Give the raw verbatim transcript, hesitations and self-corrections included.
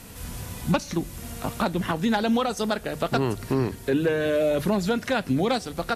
بثوا قعدوا محافظين على مراسل بركه فقط. فرانس أربعة وعشرين مراسل فقط.